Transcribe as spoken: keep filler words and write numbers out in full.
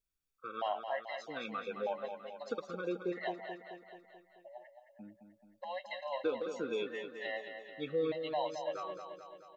市内までもちょっと離れていて、うん、でもバスで日本に直した